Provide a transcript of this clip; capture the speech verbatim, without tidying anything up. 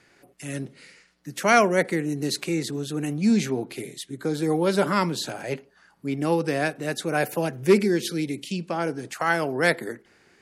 And the trial record in this case was an unusual case because there was a homicide. We know that. That's what I fought vigorously to keep out of the trial record.